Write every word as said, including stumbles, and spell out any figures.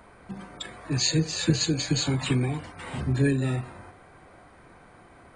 ce, ce, ce, ce sentiment de la